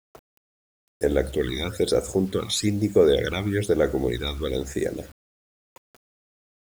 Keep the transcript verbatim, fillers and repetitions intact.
En la actualidad es adjunto al Síndico de Agravios de la Comunidad Valenciana.